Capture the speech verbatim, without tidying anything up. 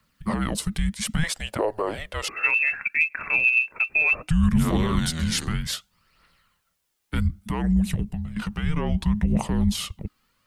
Nou, je adverteert die space niet aan mij, dus... Dat is echt een groot dure vanuit ja, ja, ja. die space. En daarom moet je op een B G B-router doorgaans